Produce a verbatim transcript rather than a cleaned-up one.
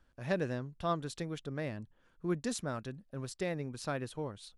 Ahead of them Tom distinguished a man who had dismounted and was standing beside his horse.